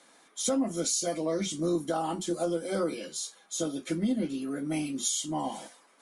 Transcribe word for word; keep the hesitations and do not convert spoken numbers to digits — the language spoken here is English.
Some of the settlers moved on to other areas, so the community remained small.